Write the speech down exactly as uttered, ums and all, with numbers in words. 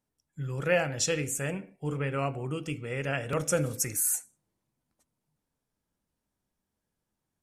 Lurrean eseri zen, ur beroa burutik behera erortzen utziz.